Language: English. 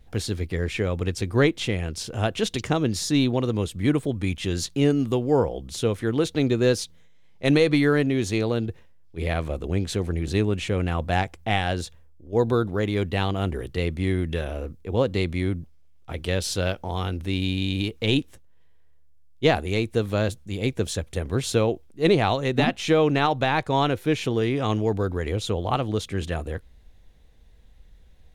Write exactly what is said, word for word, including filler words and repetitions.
Pacific Air Show, but it's a great chance uh, just to come and see one of the most beautiful beaches in the world. So if you're listening to this, and maybe you're in New Zealand, we have uh, the Wings Over New Zealand show now back as Warbird Radio Down Under. It debuted, uh, well, it debuted, I guess, uh, on the eighth. Yeah, the eighth of uh, the eighth of September. So anyhow, that show now back on officially on Warbird Radio. So a lot of listeners down there.